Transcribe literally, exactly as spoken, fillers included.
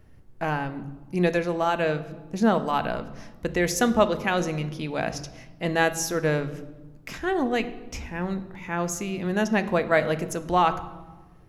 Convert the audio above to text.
um, you know, there's a lot of, there's not a lot of, but there's some public housing in Key West, and that's sort of kind of like townhousey. I mean, that's not quite right. Like, it's a block